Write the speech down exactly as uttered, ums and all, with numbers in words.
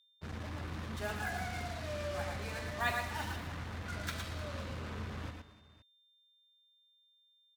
Jump. Right here. Right.